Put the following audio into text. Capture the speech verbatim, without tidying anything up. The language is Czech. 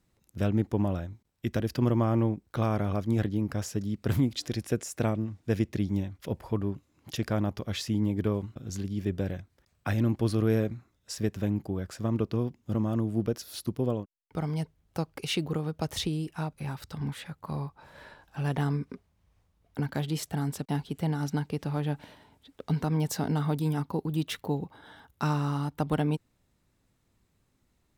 velmi pomalé. I tady v tom románu Klára, hlavní hrdinka, sedí prvních čtyřicet stran ve vitríně v obchodu, čeká na to, až si ji někdo z lidí vybere. A jenom pozoruje svět venku. Jak se vám do toho románu vůbec vstupovalo? Pro mě to k Ishigurovi patří a já v tom už jako hledám na každé stránce nějaký ty náznaky toho, že on tam něco nahodí, nějakou udičku a ta bude mít